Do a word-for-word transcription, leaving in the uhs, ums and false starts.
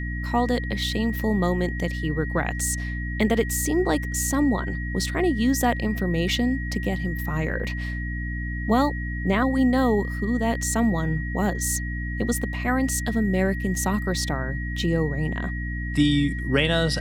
called it a shameful moment that he regrets, and that it seemed like someone was trying to use that information to get him fired. Well, now we know who that someone was. It was the parents of American soccer star Gio Reyna. The Reynas